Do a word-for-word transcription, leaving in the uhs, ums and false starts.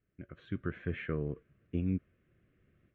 of superficial ing